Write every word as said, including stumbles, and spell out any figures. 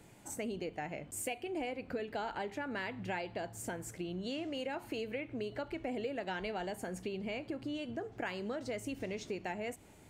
नहीं देता है। सेकंड है रिक्विल का ultra mat dry touch sunscreen. ये मेरा फेवरेट मेकअप के पहले लगाने वाला सनस्क्रीन है क्योंकि ये एकदम प्राइमर जैसी फिनिश देता है।